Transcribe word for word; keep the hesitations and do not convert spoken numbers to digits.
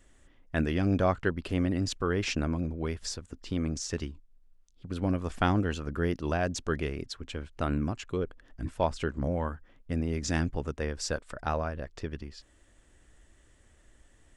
and the young doctor became an inspiration among the waifs of the teeming city. He was one of the founders of the great lads' brigades, which have done much good and fostered more in the example that they have set for Allied activities.